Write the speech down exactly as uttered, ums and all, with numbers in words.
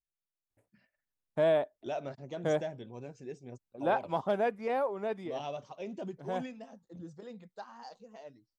ها. لا ما احنا كده بنستهبل، ما هو ده نفس الاسم يا اسطى. لا ما هو ناديه وناديه. ما بتح... انت بتقول ان السبيلنج بتاعها اخرها الف.